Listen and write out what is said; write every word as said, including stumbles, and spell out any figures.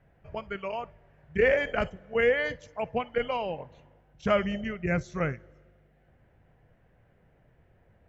upon the Lord. They that wait upon the Lord shall renew their strength.